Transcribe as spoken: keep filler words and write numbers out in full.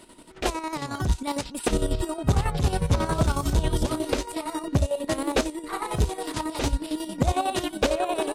down. Now let me see you work it out on me. Tell me that you, I do, I need, baby.